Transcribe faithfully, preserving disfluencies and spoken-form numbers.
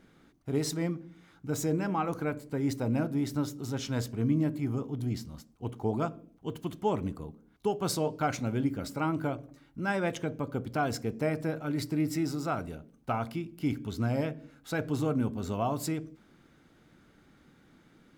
Res vem, da se nemalokrat ta ista neodvisnost začne spreminjati v odvisnost. Od koga? Od podpornikov. To pa so kakšna velika stranka, največkrat pa kapitalske tete ali strici iz ozadja. Taki, ki jih pozneje, vsaj pozorni opazovalci,